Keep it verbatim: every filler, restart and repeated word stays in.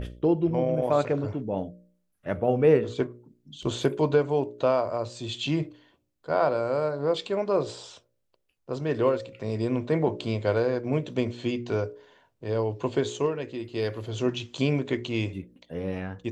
Todo mundo me fala Nossa, que é muito cara. bom. É bom Se mesmo? você, se você puder voltar a assistir, cara, eu acho que é uma das, das melhores que tem. Ele não tem boquinha, cara. É muito bem feita. É o professor, né, que, que é professor de química que De- É.